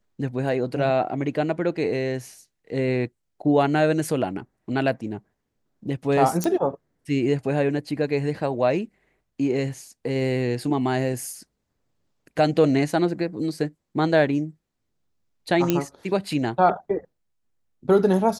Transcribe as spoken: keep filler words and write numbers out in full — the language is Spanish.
Después hay Mm. otra americana, pero que es eh, cubana venezolana, una latina. Ah, ¿en Después, serio? sí, y después hay una chica que es de Hawái y es, eh, su mamá es cantonesa, no sé qué, no sé, mandarín, Ajá. Chinese, tipo es china. Ah, eh, pero tenés razón.